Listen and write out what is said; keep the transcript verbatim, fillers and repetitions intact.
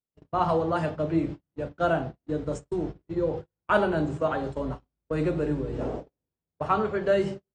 maaha wallahi qabiil iyo qaran iyo dastuur iyo calan aan difaacayo toona way ga bari weeyaan waxaan u xidhay